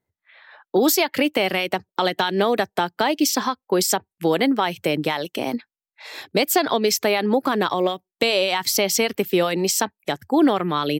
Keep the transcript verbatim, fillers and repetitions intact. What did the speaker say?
Uusia kriteereitä aletaan noudattaa kaikissa hakkuissa vuoden vaihteen jälkeen. Metsänomistajan mukanaolo P E F C-sertifioinnissa jatkuu normaaliin